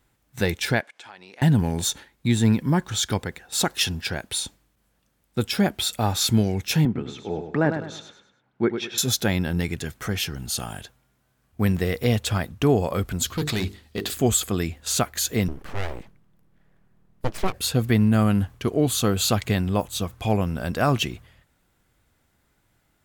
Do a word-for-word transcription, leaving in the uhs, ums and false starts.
They trap tiny animals using microscopic suction traps. The traps are small chambers or bladders which sustain a negative pressure inside. When their airtight door opens quickly, it forcefully sucks in prey. The traps have been known to also suck in lots of pollen and algae,